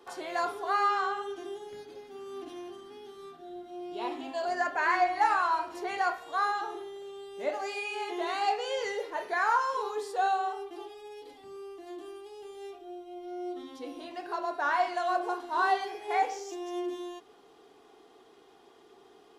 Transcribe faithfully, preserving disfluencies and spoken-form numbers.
起了风，也hinner de pijlen til og fra. Henrik David, han går så. Til hende kommer bejlere på høj hest.